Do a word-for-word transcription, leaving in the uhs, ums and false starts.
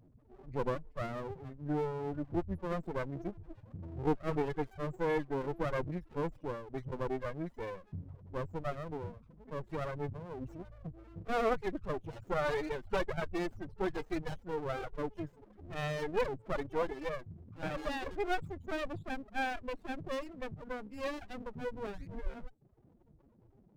Inshallah, le, le gros préférence sur la musique, on reprend des réflexes françaises, on reprend la musique, je pense, des moments dynamiques, c'est marrant de penser à la maison aussi. Oh, okay, the culture. So it's quite a happy, it's quite a national uh, approaches, and yeah, it's quite enjoyed it, yeah. Um, yeah, we want to try the, champ- uh, the champagne, the, the beer, and the red wine.